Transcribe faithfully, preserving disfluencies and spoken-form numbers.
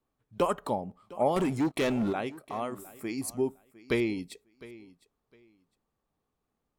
dot com, or you can like our Facebook page.